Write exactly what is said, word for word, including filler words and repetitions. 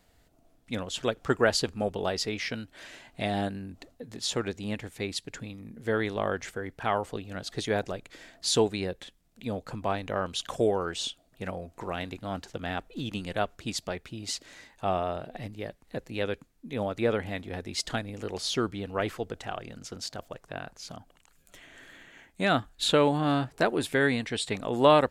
you know, sort of like progressive mobilization and the, sort of the interface between very large, very powerful units, because you had like Soviet, you know, combined arms corps, you know, grinding onto the map, eating it up piece by piece, uh, and yet at the other, you know, on the other hand, you had these tiny little Serbian rifle battalions and stuff like that. So, yeah, so uh, that was very interesting. A lot of